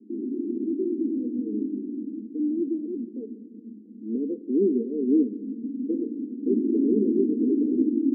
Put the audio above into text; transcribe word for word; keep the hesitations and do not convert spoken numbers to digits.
मैं बस ये गया ये